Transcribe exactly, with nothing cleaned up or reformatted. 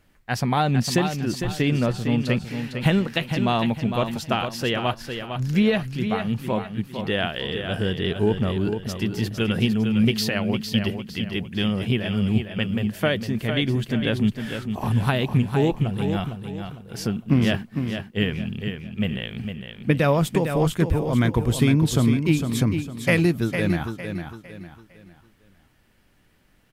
Altså meget min selvtillid på scenen også og sådan nogle ting. Handlede rigtig meget om at kunne godt fra start, så jeg var virkelig bange for at bytte de der, øh, hvad hedder det, åbner ud. Altså det, det blev noget helt nu, mixer jeg rundt i det. det. Det blev noget helt andet nu. Men, men før i tiden kan jeg virkelig huske, at det bliver sådan, åh, nu har jeg ikke min åbner længere. Altså, ja. Øhm, men, øh, men, øh, men der er også stor forskel på, om man går på scenen som en, som alle ved, hvem er.